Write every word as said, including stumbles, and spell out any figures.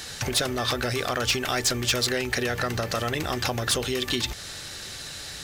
Նախագահի առաջին այցը միջազգային քրեական դատարանին անդամակցող երկիր։